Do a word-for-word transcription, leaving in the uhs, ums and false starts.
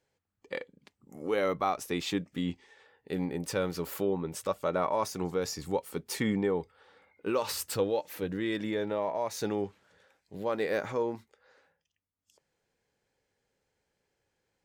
whereabouts they should be in, in terms of form and stuff like that. Arsenal versus Watford, two nil. Lost to Watford, really, and uh, Arsenal won it at home.